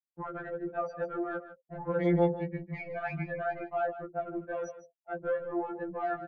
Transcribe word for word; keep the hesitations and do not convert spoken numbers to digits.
more than anything else everywhere, and we're able to continue ninety to ninety-five percent of the dose under the work environment.